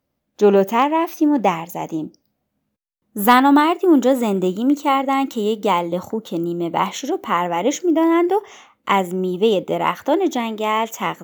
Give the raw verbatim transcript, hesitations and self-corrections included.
جلوتر رفتیم و در زدیم. زن و مردی اونجا زندگی میکردن که یه گله خوک نیمه وحشی رو پرورش میدادند و از میوه درختان جنگل تغذیه